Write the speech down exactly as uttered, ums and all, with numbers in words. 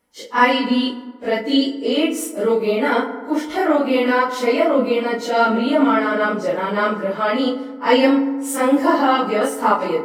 H I V प्रति adds रोगेण कुष्ठरोगेण क्षयरोगेण च म्रियमाणानां जनानां गृहाणि अयं सङ्घः व्यवस्थापयति।